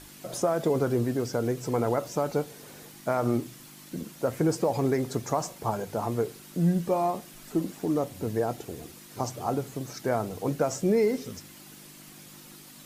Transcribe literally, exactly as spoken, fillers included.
Webseite. Unter dem Video ist ja ein Link zu meiner Webseite. Ähm, da findest du auch einen Link zu Trustpilot. Da haben wir über fünfhundert Bewertungen. Fast alle fünf Sterne. Und das nicht,